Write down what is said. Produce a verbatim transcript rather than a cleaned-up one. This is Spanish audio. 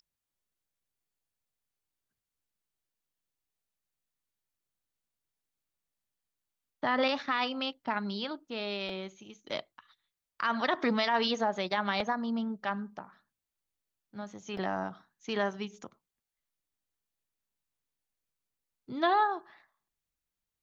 Sale Jaime Camil, que sí, se- Amor a primera vista se llama. Esa a mí me encanta. No sé si la, si la has visto. No.